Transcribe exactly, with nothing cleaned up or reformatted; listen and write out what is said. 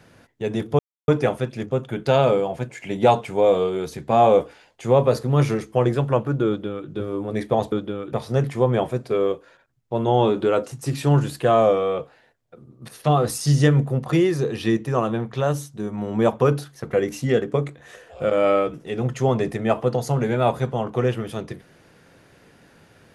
Il y a des potes et en fait les potes que tu as, en fait tu te les gardes, tu vois, euh, c'est pas, euh, tu vois, parce que moi je, je prends l'exemple un peu de, de, de mon expérience de, de- personnelle, tu vois, mais en fait euh, pendant euh, de la petite section jusqu'à euh, fin sixième comprise, j'ai été dans la même classe de mon meilleur pote qui s'appelait Alexis à l'époque. Euh, et donc tu vois, on était meilleurs potes ensemble et même après pendant le collège, je me suis